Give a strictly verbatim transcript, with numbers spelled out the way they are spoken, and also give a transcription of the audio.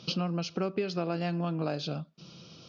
normes pròpies de la llengua anglesa.